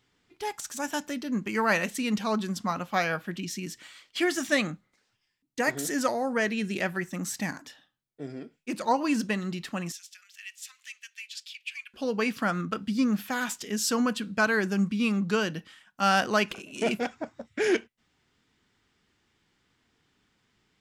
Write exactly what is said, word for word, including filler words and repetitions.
Dex, because I thought they didn't. But you're right. I see intelligence modifier for D Cs. Here's the thing. Dex mm-hmm. is already the everything stat. Mm-hmm. It's always been in D twenty systems, and it's something that they just keep trying to pull away from. But being fast is so much better than being good. Uh, like... If,